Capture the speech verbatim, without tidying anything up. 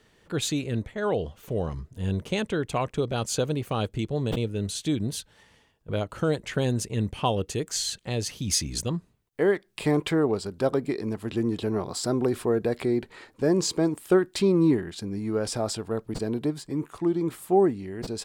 Democracy in Peril Forum. And Cantor talked to about seventy-five people, many of them students, about current trends in politics as he sees them. Eric Cantor was a delegate in the Virginia General Assembly for a decade, then spent thirteen years in the U S House of Representatives, including four years as